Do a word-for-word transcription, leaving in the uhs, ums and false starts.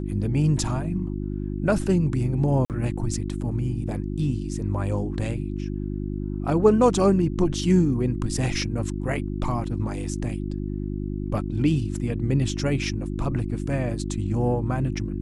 In the meantime, nothing being more requisite for me than ease in my old age, I will not only put you in possession of great part of my estate, but leave the administration of public affairs to your management.